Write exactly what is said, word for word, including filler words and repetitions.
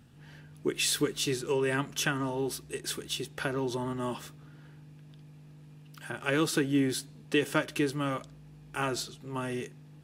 which switches all the amp channels, it switches pedals on and off. Uh, I also use the effect gizmo as my